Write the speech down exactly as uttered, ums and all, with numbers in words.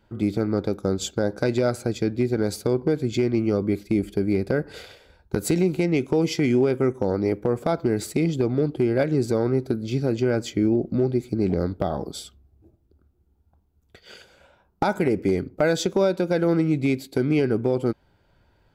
Ditën më të këndshme, ka gjasa që ditën e sotme të gjeni një objektiv të vjetër, të cilin keni kohë që ju e kërkoni, por fatmirësisht do mund të i realizoni të gjitha gjërat që ju mund t'i keni lënë pauzë. Akrepi, parashikohet të kaloni një ditë të mirë në botën